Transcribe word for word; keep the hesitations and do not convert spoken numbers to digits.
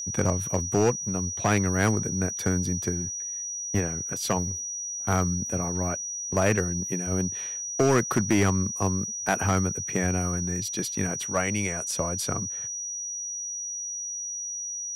that I've I've bought, and I'm playing around with it, and that turns into, you know, a song um, that I write later, and you know, and or it could be I'm I'm at home at the piano, and there's just, you know, it's raining outside, so I'm